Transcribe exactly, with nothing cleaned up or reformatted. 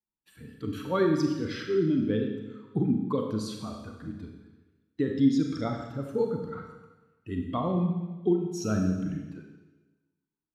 fällt und freue sich der schönen Welt um Gottes Vatergüte, der diese Pracht hervorgebracht, den Baum und seine Blüte.